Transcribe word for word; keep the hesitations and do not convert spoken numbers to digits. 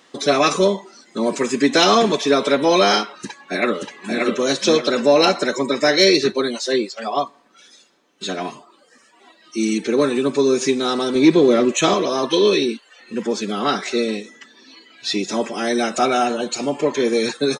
abajo, nos hemos precipitado, hemos tirado tres bolas. Claro, claro, pues esto, tres bolas, tres contraataques y se ponen a seis. Se ha acabado. Y se ha acabado. Y, pero bueno, yo no puedo decir nada más de mi equipo porque ha luchado, lo ha dado todo y, y no puedo decir nada más. Es que si estamos en la tabla, estamos porque de,